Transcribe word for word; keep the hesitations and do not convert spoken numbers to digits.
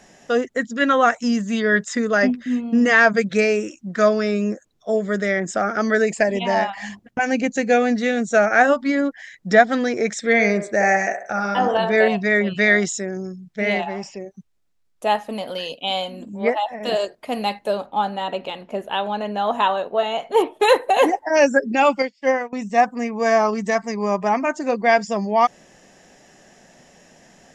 So it's been a lot easier to like Hmm. navigate going over there. And so I'm really excited that Yeah, I finally get to go in June. So I hope you definitely experience sure. that I um love very, that for very, you. very soon. Very, very Yeah, soon. definitely. And we'll have Yes. to connect o- on that again because I want to know how it went. Yes. No, for sure. We definitely will. We definitely will. But I'm about to go grab some water.